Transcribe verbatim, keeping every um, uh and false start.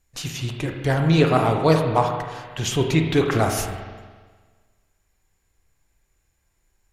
scientifiques permirent à Werbach de sauter deux classes.